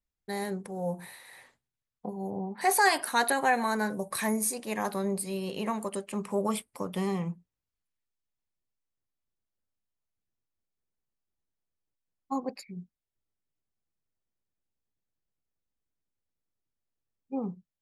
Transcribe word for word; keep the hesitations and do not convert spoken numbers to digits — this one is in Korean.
는 뭐, 어, 회사에 가져갈 만한 뭐 간식이라든지 이런 것도 좀 보고 싶거든. 어, 그치. 응.